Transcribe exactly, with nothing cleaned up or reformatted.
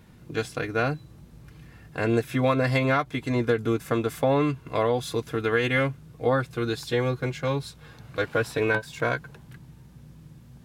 just like that. And if you want to hang up, you can either do it from the phone or also through the radio or through the steering wheel controls by pressing next track.